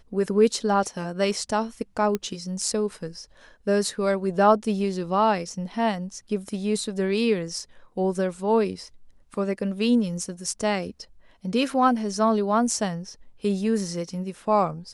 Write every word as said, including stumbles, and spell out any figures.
with which latter they stuff the couches and sofas. Those who are without the use of eyes and hands give the use of their ears or their voice for the convenience of the state. And if one has only one sense, he uses it in the farms,